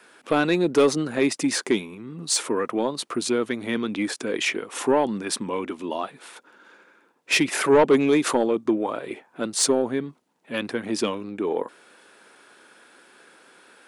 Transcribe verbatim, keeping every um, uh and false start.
Planning a dozen hasty schemes for at once preserving him and Eustacia from this mode of life, she throbbingly followed the way, and saw him enter his own door.